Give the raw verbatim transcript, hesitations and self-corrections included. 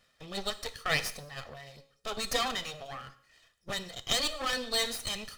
and we looked at Christ in that way. But we don't anymore. When anyone lives in